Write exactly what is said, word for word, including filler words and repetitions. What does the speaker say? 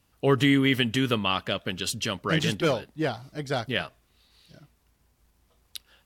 Or do you even do the mock-up and just jump right just into build. it? Yeah, exactly. Yeah. yeah.